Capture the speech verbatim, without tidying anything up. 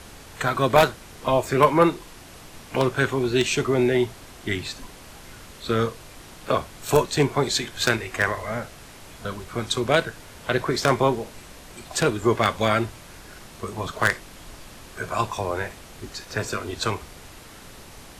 Can't go bad after the allotment. All I paid for was the sugar and the yeast. So, oh, fourteen point six percent it came out right, so which wasn't too bad. I had a quick sample, you could tell it was real bad wine, but it was quite a bit of alcohol in it. You could taste it on your tongue.